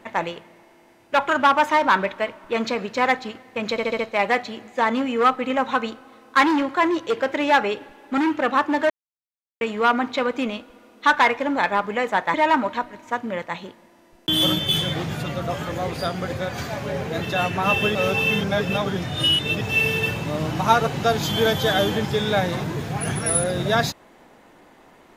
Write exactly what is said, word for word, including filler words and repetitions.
आले. डॉक्टर बाबासाहेब आंबेडकर यांच्या विचाराची, त्यांच्या त्यागाची जाणीव युवा पिढीला व्हावी आणि युवकांनी एकत्र यावे म्हणून प्रभातनगर युवा मंचच्या वतीने हा कार्यक्रम राबविला जात आहे. त्याला मोठा प्रतिसाद मिळत आहे. परंतु डॉक्टर बाबासाहेब आंबेडकर यांच्या महापरिनिर्वाणावरील महारक्तदान शिबिराचे आयोजन केलेले आहे. या